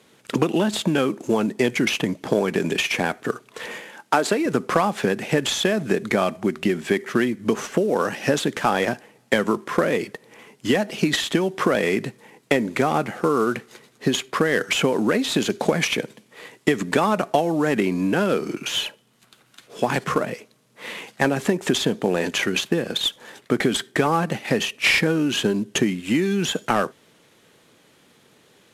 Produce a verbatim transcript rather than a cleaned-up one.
But let's note one interesting point in this chapter. Isaiah the prophet had said that God would give victory before Hezekiah ever prayed. Yet he still prayed, and God heard his prayer. So it raises a question. If God already knows, why pray? And I think the simple answer is this: because God has chosen to use our